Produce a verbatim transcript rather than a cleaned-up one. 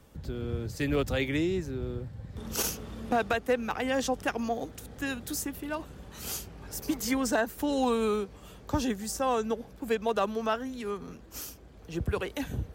Euh, c'est notre église. Euh... Bah, baptême, mariage, enterrement, tout, euh, tous ces faits-là. Ce midi aux infos, euh, quand j'ai vu ça, euh, non, je pouvais demander à mon mari, euh, j'ai pleuré.